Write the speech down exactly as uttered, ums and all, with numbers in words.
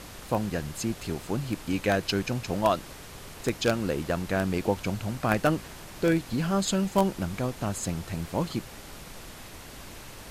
放人質條款協議嘅最終草案。即將離任嘅美國總統拜登對以哈雙方能夠達成停火協議